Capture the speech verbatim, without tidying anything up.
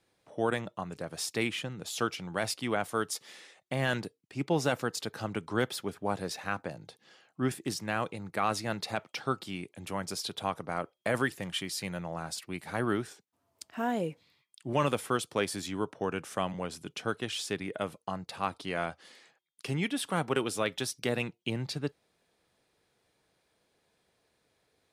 reporting on the devastation, the search and rescue efforts, and people's efforts to come to grips with what has happened. Ruth is now in Gaziantep, Turkey, and joins us to talk about everything she's seen in the last week. Hi, Ruth. Hi. One of the first places you reported from was the Turkish city of Antakya. Can you describe what it was like just getting into the